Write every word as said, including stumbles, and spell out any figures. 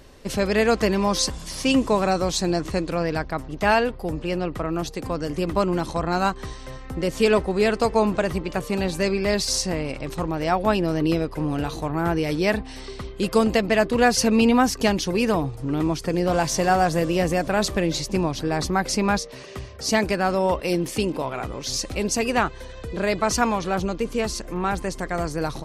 En febrero tenemos cinco grados en el centro de la capital, cumpliendo el pronóstico del tiempo en una jornada de cielo cubierto con precipitaciones débiles eh, en forma de agua y no de nieve como en la jornada de ayer, y con temperaturas mínimas que han subido. No hemos tenido las heladas de días de atrás, pero insistimos, las máximas se han quedado en cinco grados. Enseguida repasamos las noticias más destacadas de la jornada.